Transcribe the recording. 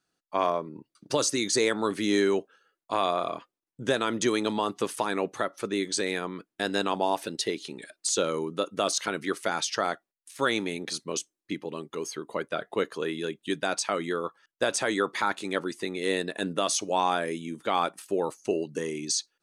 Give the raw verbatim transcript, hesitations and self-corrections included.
um, plus the exam review. Uh, then I'm doing a month of final prep for the exam, and then I'm off and taking it. So th- that's kind of your fast track framing, because most people don't go through quite that quickly. Like you, that's how you're that's how you're packing everything in, and thus why you've got four full days